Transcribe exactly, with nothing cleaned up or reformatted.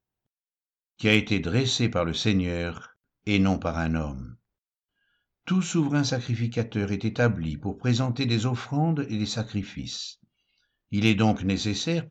qui a été dressé par le Seigneur et non par un homme. Tout souverain sacrificateur est établi pour présenter des offrandes et des sacrifices. Il est donc nécessaire